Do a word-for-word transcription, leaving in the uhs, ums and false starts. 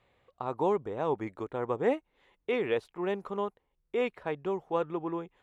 আগৰ বেয়া অভিজ্ঞতাৰ বাবে এই ৰেষ্টুৰেণ্টখনত এই খাদ্যৰ সোৱাদ ল'বলৈ